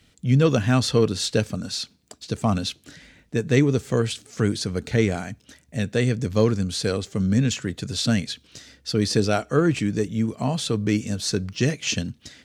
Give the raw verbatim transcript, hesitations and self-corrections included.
You know the household of Stephanus, Stephanus, that they were the first fruits of Achaia, and that they have devoted themselves for ministry to the saints. So he says, I urge you that you also be in subjection